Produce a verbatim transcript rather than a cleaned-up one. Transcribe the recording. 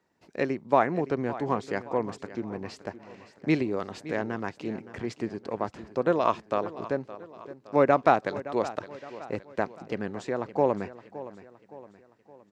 Eli vain muutamia tuhansia kolmestakymmenestä miljoonasta, ja nämäkin kristityt ovat todella ahtaalla, kuten voidaan päätellä tuosta, että Jemen on siellä kolme